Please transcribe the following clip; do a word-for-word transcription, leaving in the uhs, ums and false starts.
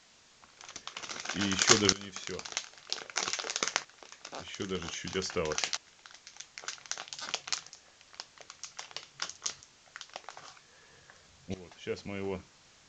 И еще даже не все. Еще даже чуть осталось. Вот, сейчас мы его